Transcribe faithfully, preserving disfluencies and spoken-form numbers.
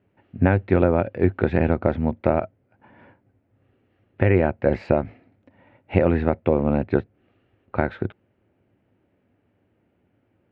näytti olevan ykkösehdokas, mutta periaatteessa he olisivat toivoneet jo kahdeksankymmentä